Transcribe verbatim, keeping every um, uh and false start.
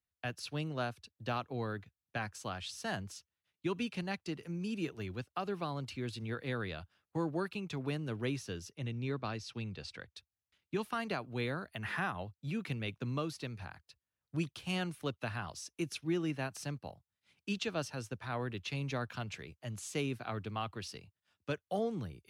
at swingleft.org backslash sense, you'll be connected immediately with other volunteers in your area who are working to win the races in a nearby swing district. You'll find out where and how you can make the most impact. We can flip the House. It's really that simple. Each of us has the power to change our country and save our democracy, but only